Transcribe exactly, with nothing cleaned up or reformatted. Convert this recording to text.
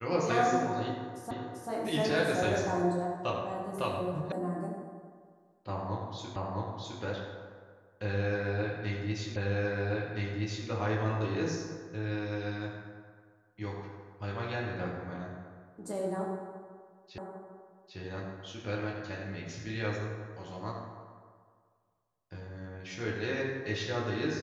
Ama sayısız mı? İ- Say, say, sayı, İçer de sayı sayısız. bence. Tamam. Bence Tamam. sayı denedim. Tamam. Sü tamam. Süper. Ee, neydi şimdi? Ee, neydi şimdi? Hayvandayız. Ee, yok. Hayvan gelmedi aklıma ya. Ceylan. Ce Ceylan. Süper. Ben kendime eksi bir yazdım o zaman. Ee, şöyle eşyadayız.